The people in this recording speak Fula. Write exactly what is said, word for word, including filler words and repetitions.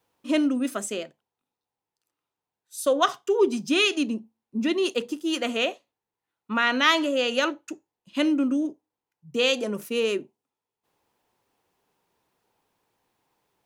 hendu wifa seeɗa so waxtuuji jeeɗiɗi njoni e kikiiɗe he ma naange he yaltu hendu ndu deeƴa no feewi